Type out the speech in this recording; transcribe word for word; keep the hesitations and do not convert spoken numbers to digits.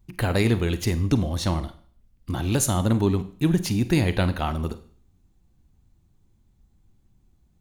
ഈ കടയിലെ വെളിച്ചം എന്ത് മോശമാണ്. നല്ല സാധനം പോലും ഇവിടെ ചീത്തയായിട്ടാണ് കാണുന്നത്.